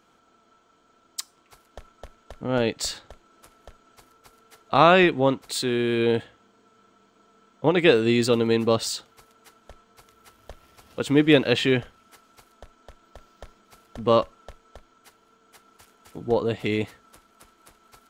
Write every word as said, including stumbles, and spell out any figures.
Right. I want to... I want to get these on the main bus. Which may be an issue. But... what the hey.